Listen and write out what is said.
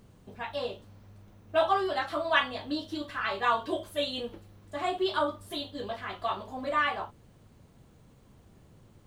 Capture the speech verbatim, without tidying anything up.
พระเอกเราก็รู้อยู่แล้วทั้งวันเนี่ยมีคิวถ่ายเราทุกซีนจะให้พี่เอาซีนอื่นมาถ่ายก่อนมันคงไม่ได้หรอก